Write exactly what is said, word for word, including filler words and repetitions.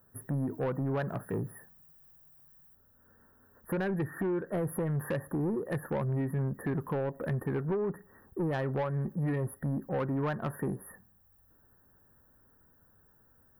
B, or do you interface? So now the Shure S M fifty-eight is what I'm using to record into the Rode A I one U S B audio interface.